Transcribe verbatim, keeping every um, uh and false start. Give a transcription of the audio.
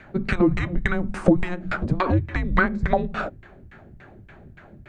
खेलों की बिकने होती है जहाँ एक टीम मैक्सिमम